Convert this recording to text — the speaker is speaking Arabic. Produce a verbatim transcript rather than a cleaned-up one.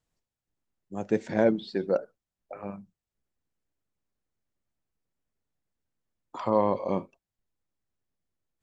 ما تفهمش بقى. اه اه اه